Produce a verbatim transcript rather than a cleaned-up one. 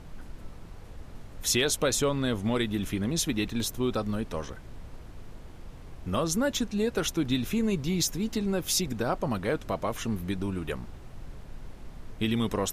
Все спасенные в море дельфинами свидетельствуют одно и то же. Но значит ли это, что дельфины действительно всегда помогают попавшим в беду людям? Или мы просто